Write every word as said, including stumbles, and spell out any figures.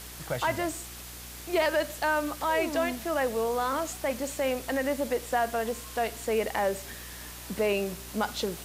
question? I just, yeah, that's, um, I mm. don't feel they will last. They just seem, and it is a bit sad, but I just don't see it as being much of